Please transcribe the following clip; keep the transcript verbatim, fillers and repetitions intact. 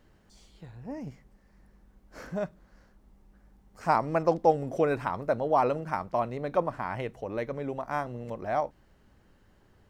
เฮ้ยถามมันตรงๆมึงควรจะถามตั้งแต่เมื่อวานแล้วมึงถามตอนนี้มันก็มาหาเหตุผลอะไรก็ไม่รู้มาอ้างมึงหมดแล้ว